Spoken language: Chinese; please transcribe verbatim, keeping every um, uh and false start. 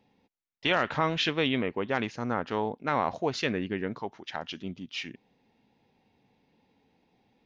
迪尔康是位于美国亚利桑那州纳瓦霍县的一个人口普查指定地区。